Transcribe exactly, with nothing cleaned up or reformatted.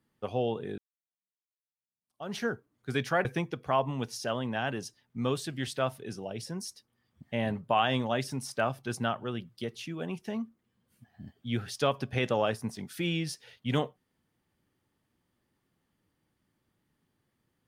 the whole is unsure, because they try to think the problem with selling that is most of your stuff is licensed, and buying licensed stuff does not really get you anything. You still have to pay the licensing fees. You don't